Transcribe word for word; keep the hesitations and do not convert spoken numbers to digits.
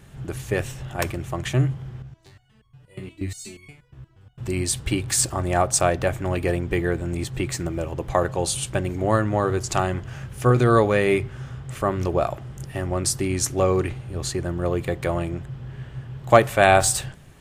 the fifth eigenfunction. And you do see these peaks on the outside definitely getting bigger than these peaks in the middle. The particle's spending more and more of its time further away from the well. And once these load, you'll see them really get going quite fast.